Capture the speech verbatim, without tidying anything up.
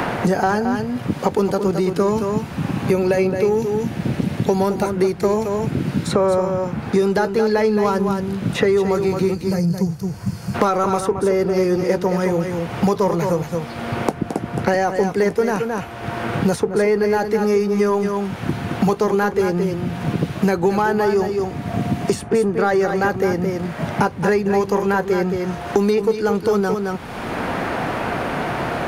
Diyan, papunta to dito. Yung line two, pumontak dito. So, yung dating line one, siya yung magiging line two. Para masupply ngayon ito ngayong motor na to. Kaya kompleto na. Nasupply na natin ngayon yung motor natin na gumana yung spin dryer natin at drain motor natin. Umikot lang to ng